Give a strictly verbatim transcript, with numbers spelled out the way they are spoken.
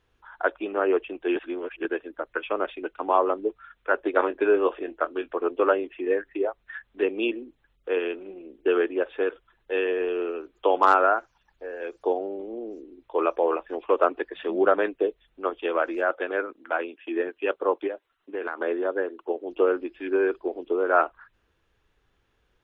Aquí no hay ochenta y ocho millones setecientas personas, sino estamos hablando prácticamente de doscientas mil. Por tanto, la incidencia de mil eh, debería ser eh, tomada eh, con, con la población flotante, que seguramente nos llevaría a tener la incidencia propia de la media del conjunto del distrito y del conjunto de la